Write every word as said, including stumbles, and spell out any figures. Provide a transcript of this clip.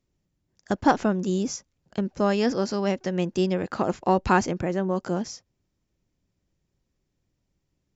apart from these employers also will have to maintain a record of all past and present workers